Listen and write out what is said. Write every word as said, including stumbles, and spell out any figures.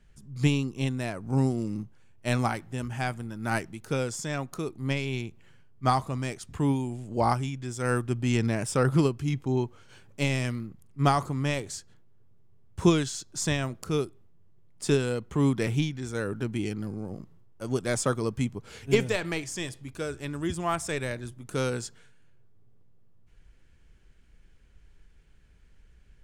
being in that room and like them having the night, because Sam Cooke made Malcolm X prove why he deserved to be in that circle of people, and Malcolm X pushed Sam Cooke to prove that he deserved to be in the room with that circle of people. Yeah. If that makes sense, because, and the reason why I say that is because